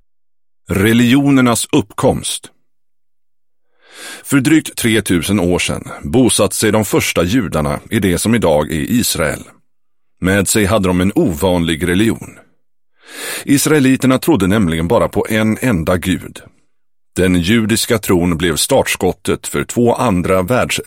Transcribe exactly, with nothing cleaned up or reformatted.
Religionernas uppkomst. För drygt tre tusen år sedan bosatte sig de första judarna i det som idag är Israel. Med sig hade de en ovanlig religion. Israeliterna trodde nämligen bara på en enda gud. Den judiska tron blev startskottet för två andra världs